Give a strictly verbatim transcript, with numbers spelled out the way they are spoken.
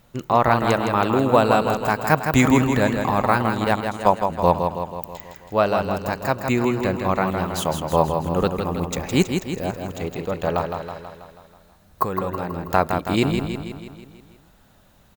orang yang malu, wala mutakabbirun dan orang yang sombong. Wala mutakabbirun dan orang yang sombong. Menurut Imam Mujahid, ya, Mujahid itu adalah golongan tabi'in